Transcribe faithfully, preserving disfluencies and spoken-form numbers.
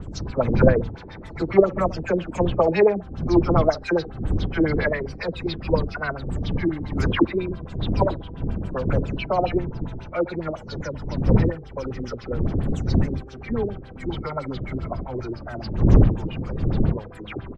The P S Central Console here, we also have access to a S E plug and two U S B ports for effective charging. Opening up the Central Console here, where we can just uh, fuel. You also have your two cup holders and storage space as well.